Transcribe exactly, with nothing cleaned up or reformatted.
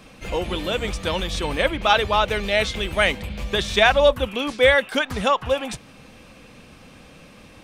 over Livingstone and showing everybody why they're nationally ranked. The shadow of the Blue Bear couldn't help Livingstone